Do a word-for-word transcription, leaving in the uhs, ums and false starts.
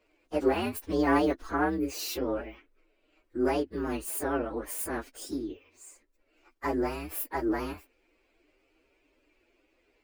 At last may I upon this shore lighten my sorrow with soft tears. Alas, alas,